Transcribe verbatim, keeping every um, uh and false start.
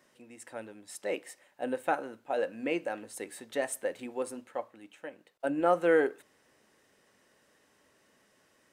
these kind of mistakes, and the fact that the pilot made that mistake suggests that he wasn't properly trained. Another